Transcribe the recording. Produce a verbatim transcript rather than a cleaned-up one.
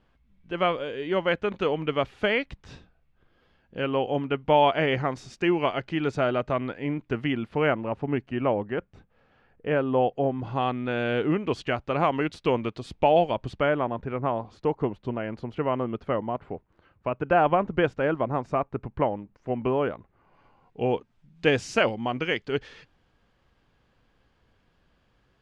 det var, jag vet inte om det var fegt eller om det bara är hans stora akilleshäl att han inte vill förändra för mycket i laget. Eller om han eh, underskattar det här motståndet och spara på spelarna till den här Stockholmsturnén som ska vara nu med två matcher. För att det där var inte bästa elvan han satte på plan från början. Och det såg man direkt.